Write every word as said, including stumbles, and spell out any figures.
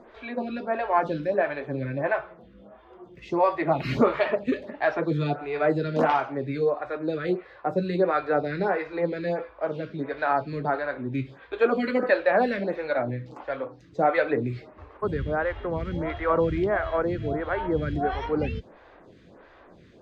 इसलिए तो मतलब पहले वहां चलते हैं लैमिनेशन कराने, है ना। शो ऑफ दिखा रहे ऐसा कुछ बात नहीं है भाई, जरा मेरे हाथ में थी वो, असल में भाई असल लेके भाग जाता है ना, इसलिए मैंने और रख ली थी अपने हाथ में, उठा के रख ली थी। तो चलो फटाफट चलते हैं ना लैमिनेशन कराने। चलो चाबी अब ले ली। तो देखो यार, एक तो वहाँ पे मीटी और हो रही है और एक हो रही है भाई ये वाली, देखो बुलेट।